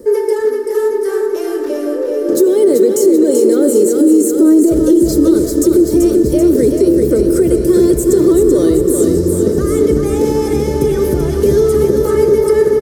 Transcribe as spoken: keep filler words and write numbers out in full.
Join over two million Aussies who use Finder each month to compare everything from credit cards to home loans.